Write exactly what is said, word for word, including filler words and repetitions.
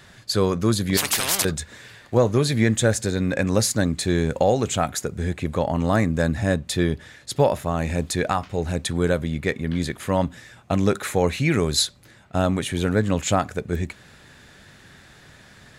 So those of you interested, well, those of you interested in, in listening to all the tracks that Bohookie have got online, then head to Spotify, head to Apple, head to wherever you get your music from, and look for Heroes, um, which was an original track that Bohookie...